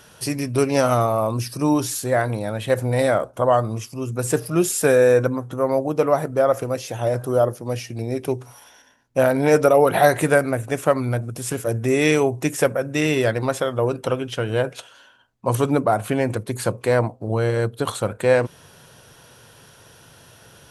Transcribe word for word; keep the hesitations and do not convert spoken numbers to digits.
سيدي الدنيا مش فلوس، يعني انا شايف ان هي طبعا مش فلوس، بس الفلوس آه، لما بتبقى موجودة الواحد بيعرف يمشي حياته ويعرف يمشي دنيته. يعني نقدر اول حاجة كده انك نفهم انك بتصرف قد ايه وبتكسب قد ايه. يعني مثلا لو انت راجل شغال، المفروض نبقى عارفين انت بتكسب كام وبتخسر كام.